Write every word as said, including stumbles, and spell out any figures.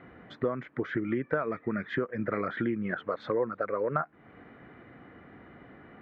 doncs possibilita la connexió entre les línies Barcelona-Tarragona